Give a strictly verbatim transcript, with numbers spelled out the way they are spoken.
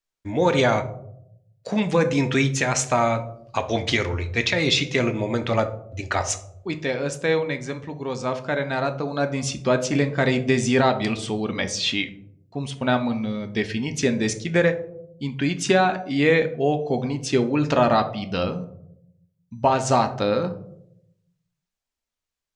Moria, cum văd intuiția asta a pompierului? De ce a ieșit el în momentul ăla din casă? Uite, ăsta e un exemplu grozav care ne arată una din situațiile în care e dezirabil să o urmezi și, cum spuneam în definiție, în deschidere, intuiția e o cogniție ultra rapidă, bazată